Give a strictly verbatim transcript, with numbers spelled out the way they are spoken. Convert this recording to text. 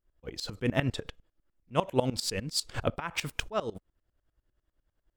boys have been entered. Not long since, a batch of twelve